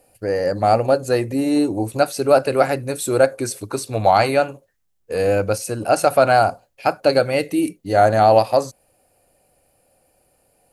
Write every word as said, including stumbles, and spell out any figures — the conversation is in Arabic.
في معلومات زي دي، وفي نفس الوقت الواحد نفسه يركز في قسم معين. آه، بس للأسف أنا حتى جامعتي يعني على حظ